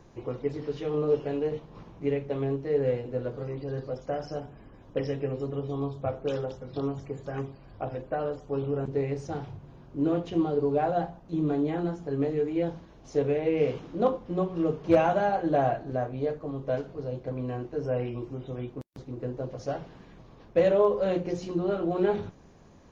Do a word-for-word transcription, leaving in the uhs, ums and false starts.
En cualquier situación no depende directamente de, de la provincia de Pastaza, pese a que nosotros somos parte de las personas que están afectadas, pues durante esa noche, madrugada y mañana hasta el mediodía se ve no, no bloqueada la, la vía como tal, pues hay caminantes, hay incluso vehículos que intentan pasar, pero eh, que sin duda alguna